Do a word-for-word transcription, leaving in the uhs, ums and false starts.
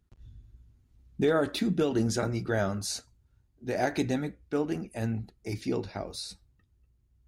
There are two buildings on the grounds: the Academic Building and a field house.